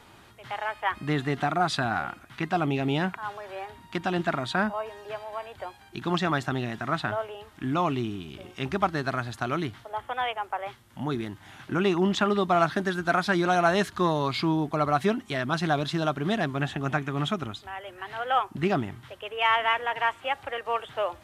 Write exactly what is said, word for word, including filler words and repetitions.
De Tarrasa. Desde Tarrasa. ¿Qué tal, amiga mía? Ah, muy bien. ¿Qué tal en Tarrasa? Hoy un día muy bonito. ¿Y cómo se llama esta amiga de Tarrasa? Loli. Loli. Sí. ¿En qué parte de Tarrasa está Loli? Por la zona de Campalé. Muy bien. Loli, un saludo para las gentes de Tarrasa. Yo le agradezco su colaboración y además el haber sido la primera en ponerse en contacto con nosotros. Vale, Manolo. Dígame. Te quería dar las gracias por el bolso.